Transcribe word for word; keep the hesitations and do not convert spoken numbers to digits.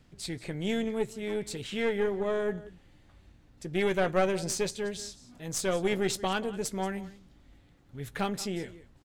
to commune with you, to hear your word, to be with our brothers and sisters. And so we've responded this morning. We've come to you.